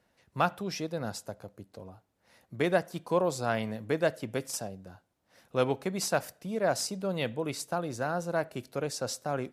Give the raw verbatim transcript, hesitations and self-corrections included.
Matúš jedenásta kapitola. Beda ti Korozajn, beda ti Betsaida. Lebo keby sa v Týre a Sidone boli stali zázraky, ktoré sa stali